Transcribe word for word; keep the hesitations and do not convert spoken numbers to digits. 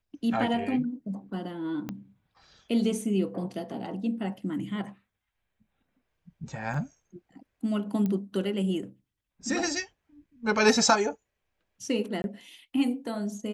Y para Ok. tomar, para, él decidió contratar a alguien para que manejara, Ya. como el conductor elegido. Sí, sí, Bueno, sí. Me parece sabio. sí, claro. Entonces,